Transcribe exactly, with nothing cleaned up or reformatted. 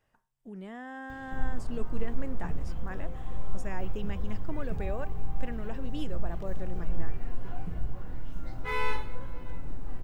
unas locuras mentales, ¿vale? O sea, y te imaginas como lo peor, pero no lo has vivido para podértelo imaginar.